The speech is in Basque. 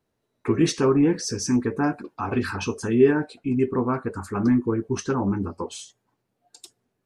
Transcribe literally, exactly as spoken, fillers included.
Turista horiek zezenketak, harri-jasotzaileak, idi-probak eta flamenkoa ikustera omen datoz.